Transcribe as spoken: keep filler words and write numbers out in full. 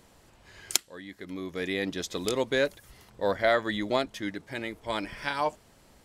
or you can move it in just a little bit, or however you want to, depending upon how